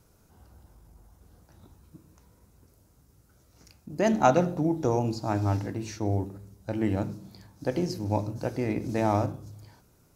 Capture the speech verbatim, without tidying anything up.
Then other two terms I have already showed earlier, that is that is, they are